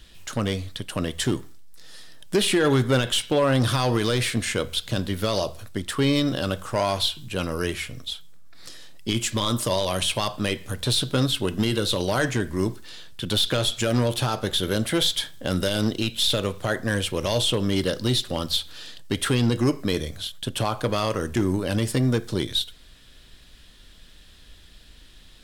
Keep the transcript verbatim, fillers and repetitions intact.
twenty to twenty-two. This year we've been exploring how relationships can develop between and across generations. Each month, all our SwapMate participants would meet as a larger group to discuss general topics of interest, and then each set of partners would also meet at least once between the group meetings to talk about or do anything they pleased.